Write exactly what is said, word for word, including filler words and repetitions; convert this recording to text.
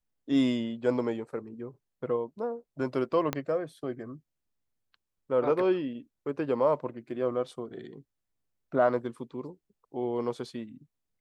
Y yo ando medio enfermillo. Pero nada, dentro de todo lo que cabe, soy bien. La Ah, verdad, qué bueno. hoy, hoy te llamaba porque quería hablar sobre planes del futuro. O no sé si